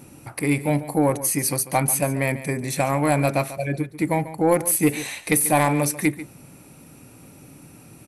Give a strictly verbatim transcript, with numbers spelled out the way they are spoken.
Che i concorsi sostanzialmente, diciamo, voi andate a fare tutti i concorsi che saranno scritti.